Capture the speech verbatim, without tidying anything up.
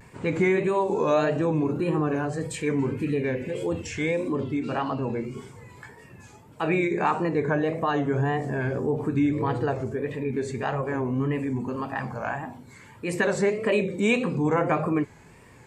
देखिए जो जो मूर्ति हमारे यहाँ से छः मूर्ति ले गए थे वो छः मूर्ति बरामद हो गई। अभी आपने देखा लेखपाल जो हैं वो खुद ही पाँच लाख रुपए के ठगी के शिकार हो गए, उन्होंने भी मुकदमा कायम कराया है। इस तरह से करीब एक बोरा डॉक्यूमेंट